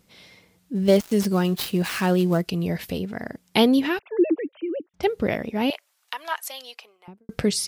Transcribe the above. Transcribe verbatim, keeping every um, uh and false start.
this is going to highly work in your favor. And you have to remember too, it's temporary, right? I'm not saying you can never pursue